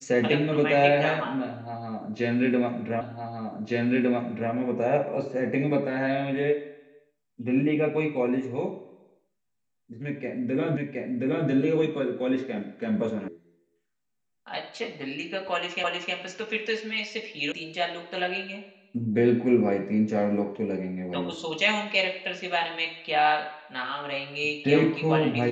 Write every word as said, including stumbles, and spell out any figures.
Setting में बताया है हाँ हाँ जेनरी ड्रामा हाँ हाँ जेनरी ड्रामा बताया और सेटिंग में बताया है मुझे दिल्ली का कोई कॉलेज हो जिसमें कै- दिल्ली दिल्ली दिल्ली का कोई कॉलेज कैंपस होना। अच्छा, दिल्ली का कॉलेज कैंपस, तो फिर तो इसमें सिर्फ हीरो तीन चार लोग तो लगेंगे। बिल्कुल भाई तीन चार लोग तो लगेंगे तो भाई। कुछ सोचा है उन कैरेक्टर्स के बारे में, क्या नाम रहेंगे, क्या उनकी देखो क्वालिटीज? भाई